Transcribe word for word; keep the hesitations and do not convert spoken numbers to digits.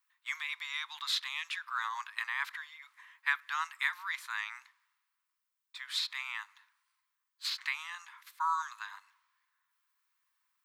You may be able to stand your ground, and after you have done everything, to stand. Stand firm then,